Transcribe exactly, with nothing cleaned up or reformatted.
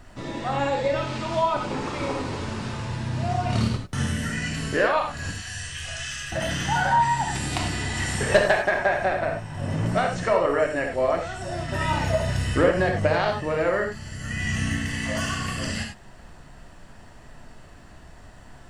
Uh, get up to the washing machine. Yeah. That's called a redneck wash. Redneck bath, whatever.